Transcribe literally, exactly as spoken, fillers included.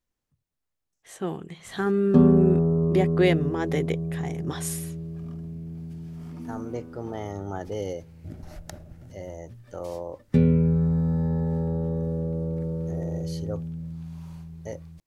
そうね、さんびゃくえんまでで買えます。さんびゃくえんまで、えー、っと、えー、白、え、